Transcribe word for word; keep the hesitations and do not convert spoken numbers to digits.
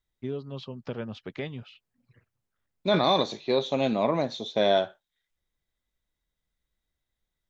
Ejidos no son terrenos pequeños. No, no, los ejidos son enormes, o sea,